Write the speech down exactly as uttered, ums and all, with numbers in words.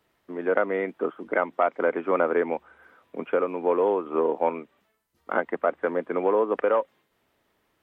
miglioramento. Su gran parte della regione avremo un cielo nuvoloso, con anche parzialmente nuvoloso, però